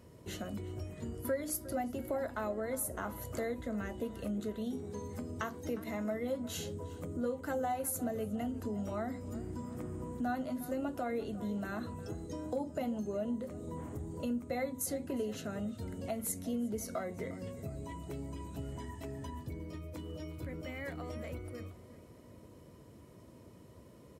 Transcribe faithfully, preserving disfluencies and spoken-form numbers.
First twenty-four hours after traumatic injury, active hemorrhage, localized malignant tumor, non-inflammatory edema, open wound, impaired circulation, and skin disorder. Prepare all the equipment.